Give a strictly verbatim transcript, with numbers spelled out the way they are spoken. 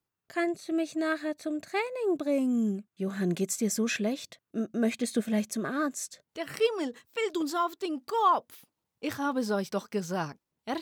Kannst du mich nachher zum Training bringen? Johann, geht's dir so schlecht? M- möchtest du vielleicht zum Arzt? Der Himmel fällt uns auf den Kopf. Ich habe es euch doch gesagt. Er